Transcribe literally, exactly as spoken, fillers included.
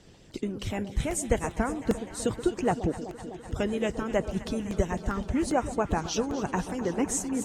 Une crème très hydratante sur toute la peau. Prenez le temps d'appliquer l'hydratant plusieurs fois par jour afin de maximiser